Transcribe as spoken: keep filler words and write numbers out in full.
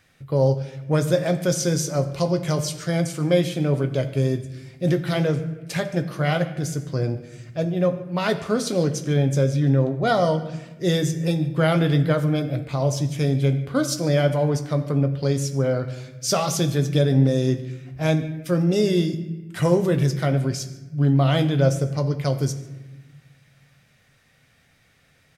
goal was the emphasis of public health's transformation over decades into kind of technocratic discipline. And, you know, my personal experience, as you know well, is in, grounded in government and policy change. And personally, I've always come from the place where sausage is getting made. And for me, COVID has kind of re- reminded us that public health is